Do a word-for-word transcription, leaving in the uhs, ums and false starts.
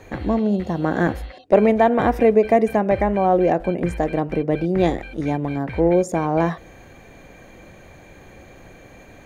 meminta maaf. Permintaan maaf Rebecca disampaikan melalui akun Instagram pribadinya. Ia mengaku salah